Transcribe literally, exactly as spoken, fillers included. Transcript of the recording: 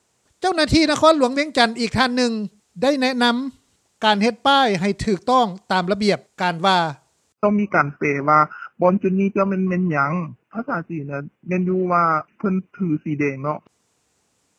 เจ้าหน้าที่นครหลวงเวียงจันทน์อีกท่านหนึ่งได้แนะนำการเฮ็ดป้ายให้ถูกต้องตามระเบียบการว่าต้องมีการแปลว่าบอนจุดนี้จะเป็นแม่นหยังภาษาจีนน่ะแม่นอยู่ว่าเพิ่นถือสีแดงเนาะ